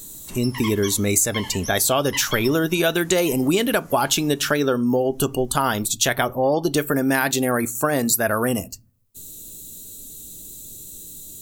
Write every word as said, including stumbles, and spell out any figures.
in theaters May seventeenth. I saw the trailer the other day, and we ended up watching the trailer multiple times to check out all the different imaginary friends that are in it.